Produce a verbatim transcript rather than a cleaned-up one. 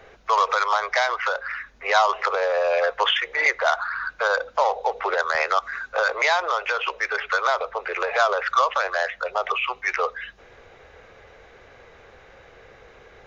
dove per mancanza di altre possibilità eh, o, oppure meno. Eh, mi hanno già subito esternato, appunto il legale Scrofani mi ha esternato subito